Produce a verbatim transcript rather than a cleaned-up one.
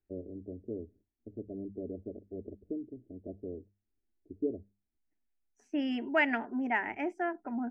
Eh, entonces, eso también podría ser otra opción, pues, en caso quisieras. Sí, bueno, mira, eso como